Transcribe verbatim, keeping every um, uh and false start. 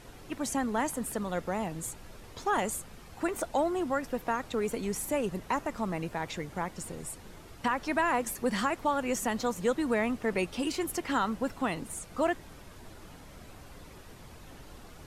fifty percent less than similar brands. Plus, Quince only works with factories that use safe and ethical manufacturing practices. Pack your bags with high-quality essentials you'll be wearing for vacations to come with Quince. Go to